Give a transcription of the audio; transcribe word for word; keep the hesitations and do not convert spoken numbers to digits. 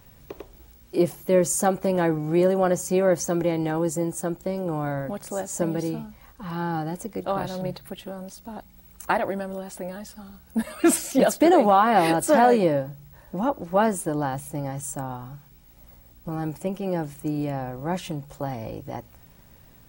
if there's something I really want to see, or if somebody I know is in something, or what's the last somebody. Thing you saw? Ah, that's a good oh, question. Oh, I don't mean to put you on the spot. I don't remember the last thing I saw. it it's been a while, I'll tell you. What was the last thing I saw? Well, I'm thinking of the uh, Russian play that